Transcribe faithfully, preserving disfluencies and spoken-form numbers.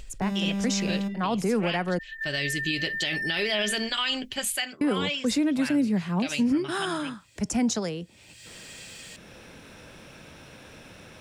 respect and appreciate, and I'll do whatever. For those of you that don't know, there is a nine percent rise. Was she going to do something to your house? Mm-hmm. Potentially.